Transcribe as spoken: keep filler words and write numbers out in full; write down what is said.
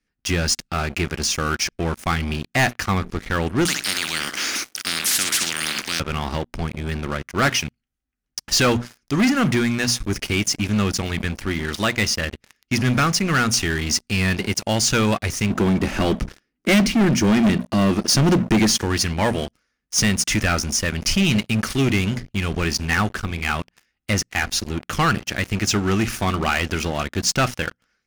just uh, give it a search or find me at Comic Book Herald, really anywhere on social or on the web, and I'll help point you in the right direction. So the reason I'm doing this with Cates, even though it's only been three years, like I said, he's been bouncing around series, and it's also, I think, going to help add to your enjoyment of some of the biggest stories in Marvel since two thousand seventeen, including, you know, what is now coming out as Absolute Carnage. I think it's a really fun ride. There's a lot of good stuff there.